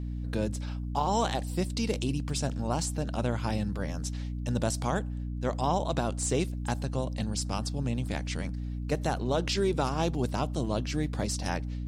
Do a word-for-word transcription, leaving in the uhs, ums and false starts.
goods, all at fifty to eighty percent less than other high-end brands. And the best part? They're all about safe, ethical, and responsible manufacturing. Get that luxury vibe without the luxury price tag.